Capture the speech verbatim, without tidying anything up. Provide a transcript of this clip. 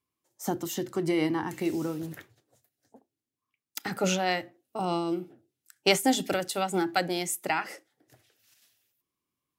sa to všetko deje, na akej úrovni? Akože um, jasné, že prvé, čo vás napadne, je strach.